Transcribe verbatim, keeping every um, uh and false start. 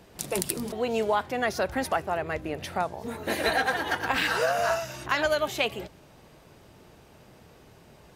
Thank you. When you walked in, I saw the principal. I thought I might be in trouble. I'm a little shaky.